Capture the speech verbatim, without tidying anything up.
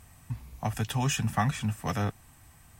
of the torsion function for the